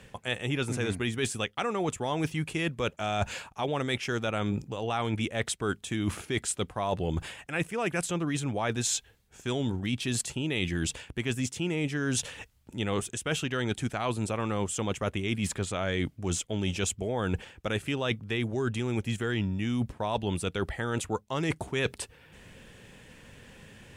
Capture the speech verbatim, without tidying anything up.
and he doesn't say mm-hmm. this, but he's basically like, I don't know what's wrong with you, kid, but uh, I want to make sure that I'm allowing the expert to fix the problem. And I feel like that's another reason why this film reaches teenagers, because these teenagers, you know, especially during the two thousands, I don't know so much about the eighties because I was only just born, but I feel like they were dealing with these very new problems that their parents were unequipped